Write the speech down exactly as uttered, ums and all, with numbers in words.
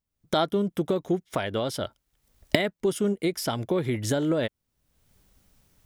तातूंत तुका खूब फायदो आसा. ऍप पसून एक सामको हीट जाल्लो ऍप